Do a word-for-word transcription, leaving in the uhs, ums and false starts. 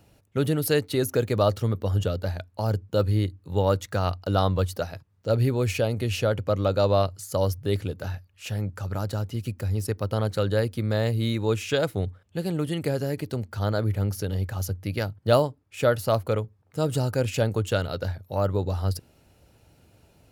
لوجن اسے چیز کر کے باتھ روم میں پہنچ جاتا ہے اور تبھی واچ کا الارم بجتا ہے۔ تبھی وہ شینگ کے شرٹ پر لگا ہوا ساس دیکھ لیتا ہے۔ شینگ گھبرا جاتی ہے کہ کہیں سے پتہ نہ چل جائے کہ میں ہی وہ شیف ہوں، لیکن لوجن کہتا ہے کہ تم کھانا بھی ڈھنگ سے نہیں کھا سکتی کیا، جاؤ شرٹ صاف کرو۔ تب جا کر شینگ کو چین آتا ہے اور وہ وہاں سے